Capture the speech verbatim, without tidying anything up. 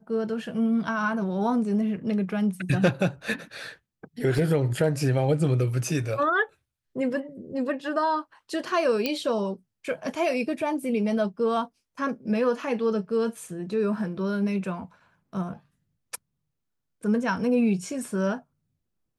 歌都是嗯啊啊的，我忘记那是那个专辑叫什么。有这种专辑吗？我怎么都不记啊，得。你不你不知道？就他有一首专，呃他有一个专辑里面的歌，他没有太多的歌词，就有很多的那种呃，怎么讲那个语气词。